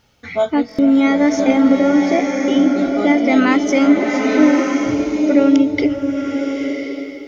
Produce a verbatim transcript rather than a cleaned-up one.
Acuñadas en bronce y las demás en Purrónike.